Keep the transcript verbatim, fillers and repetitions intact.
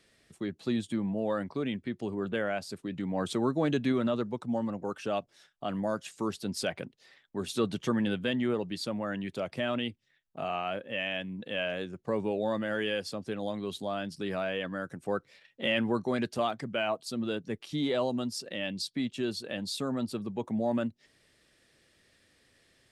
if we'd please do more, including people who were there asked if we'd do more. So we're going to do another Book of Mormon workshop on March first and second. We're still determining the venue. It'll be somewhere in Utah County uh, and uh, the Provo-Orem area, something along those lines, Lehi, American Fork. And we're going to talk about some of the, the key elements and speeches and sermons of the Book of Mormon.